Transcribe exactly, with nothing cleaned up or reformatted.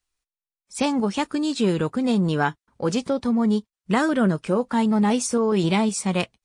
せんごひゃくにじゅうろくねんには、叔父と共に、ラウロの教会の内装を依頼され、